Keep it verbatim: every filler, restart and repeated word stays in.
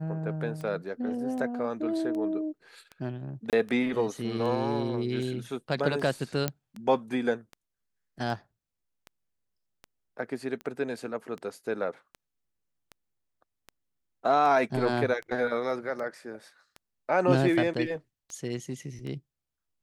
Ponte a pensar, ya casi se está acabando el segundo. No, no. The Beatles, no, es- Sí. esos ¿Cuál colocaste manes, tú? Bob Dylan. Ah, ¿A qué sí le pertenece la flota estelar? Ay, creo que ah, era Guerra de las Galaxias. Ah, no, no, sí, bien, falta. bien. Sí, sí, sí, sí.